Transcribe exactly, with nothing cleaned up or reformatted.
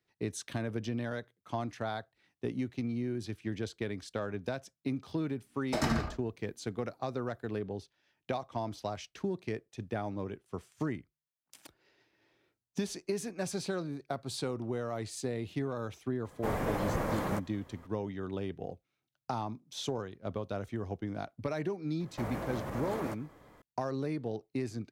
It's kind of a generic contract that you can use if you're just getting started. That's included free in the toolkit. So go to other record labels dot com slash toolkit to download it for free. This isn't necessarily the episode where I say, here are three or four things that you can do to grow your label. Um, sorry about that if you were hoping that. But I don't need to, because growing our label isn't